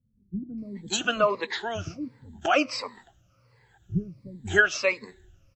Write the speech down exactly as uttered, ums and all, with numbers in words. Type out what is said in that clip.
even though the truth bites them. Here's Satan.